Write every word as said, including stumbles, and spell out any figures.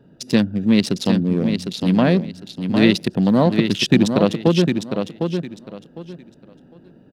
в месяц он ее месяц снимает, двести коммуналка, четыреста расходы,